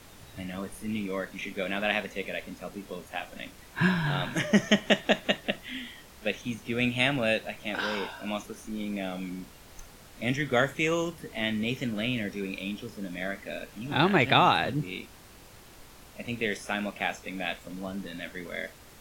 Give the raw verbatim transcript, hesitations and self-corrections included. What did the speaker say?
I know it's in New York. You should go. Now that I have a ticket, I can tell people it's happening. Um, but he's doing Hamlet. I can't wait. I'm also seeing um, Andrew Garfield and Nathan Lane are doing Angels in America. Oh my god! I think they're simulcasting that from London everywhere.